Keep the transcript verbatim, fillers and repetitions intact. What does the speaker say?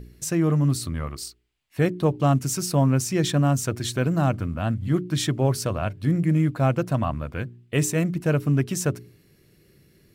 piyasa yorumunu sunuyoruz. Fed toplantısı sonrası yaşanan satışların ardından yurt dışı borsalar dün günü yukarıda tamamladı. S and P tarafındaki satış